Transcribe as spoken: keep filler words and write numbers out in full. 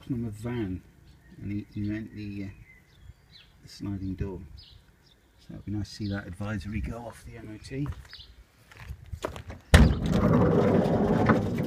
Plymouth van, and he, he meant the, uh, the sliding door. So it'd be nice to see that advisory go off the M O T.